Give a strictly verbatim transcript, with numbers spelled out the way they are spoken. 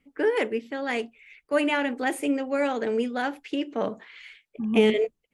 good. We feel like going out and blessing the world, and we love people. Mm-hmm. And